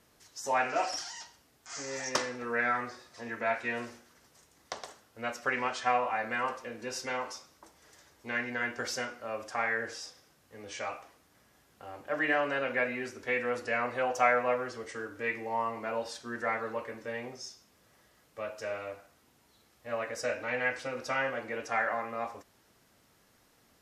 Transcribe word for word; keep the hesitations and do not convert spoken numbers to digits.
slide it up and around, and you're back in. And that's pretty much how I mount and dismount ninety-nine percent of tires in the shop. Um, every now and then I've got to use the Pedro's downhill tire levers, which are big, long, metal screwdriver looking things. But uh, yeah, like I said, ninety-nine percent of the time I can get a tire on and off with